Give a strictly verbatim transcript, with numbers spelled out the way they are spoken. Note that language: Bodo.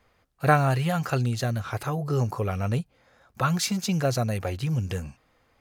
राङारि आंखालनि जानो हाथाव गोहोमखौ लानानै बांसिन जिंगा जानाय बायदि मोनदों।